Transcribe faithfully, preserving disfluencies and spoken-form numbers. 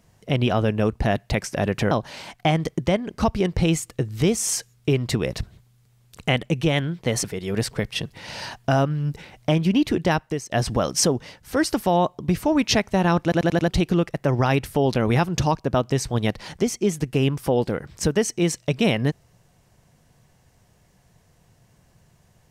any other Notepad text editor, and then copy and paste this into it. And again, there's a video description. Um, and you need to adapt this as well. So first of all, before we check that out, let, let, let, let's take a look at the right folder. We haven't talked about this one yet. This is the game folder. So this is, again,